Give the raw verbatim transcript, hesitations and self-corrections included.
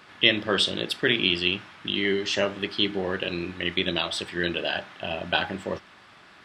in person. It's pretty easy. You shove the keyboard and maybe the mouse, if you're into that, uh, back and forth.